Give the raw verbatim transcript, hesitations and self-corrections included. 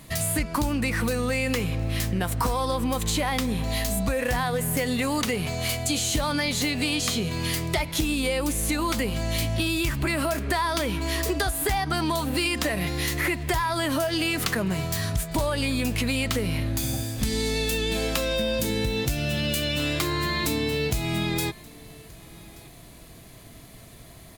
Секунди, хвилини, навколо в мовчанні збиралися люди, ті, що найживіші, такі є усюди. І їх пригортали до себе, мов вітер, хитали голівками, в полі їм квіти.